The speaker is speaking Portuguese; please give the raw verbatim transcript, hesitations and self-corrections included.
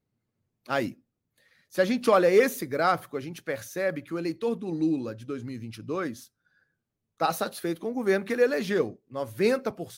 Aí. Se a gente olha esse gráfico, a gente percebe que o eleitor do Lula de dois mil e vinte e dois está satisfeito com o governo que ele elegeu. noventa por